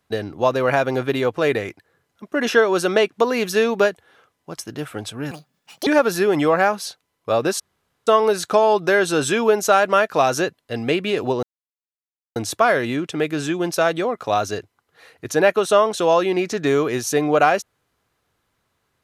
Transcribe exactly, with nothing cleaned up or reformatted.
and while they were having a video playdate. I'm pretty sure it was a make-believe zoo, but what's the difference, really? Do you have a zoo in your house? Well, this song is called There's a Zoo Inside My Closet, and maybe it will inspire you to make a zoo inside your closet. It's an echo song, so all you need to do is sing what I